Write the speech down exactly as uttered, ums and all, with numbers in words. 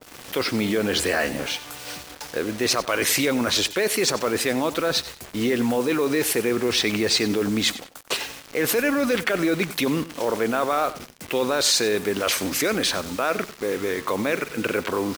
millones de años. Desaparecían unas especies, aparecían otras y el modelo de cerebro seguía siendo el mismo. El cerebro del Cardiodictyon ordenaba todas eh, las funciones: andar, eh, comer, reproducir.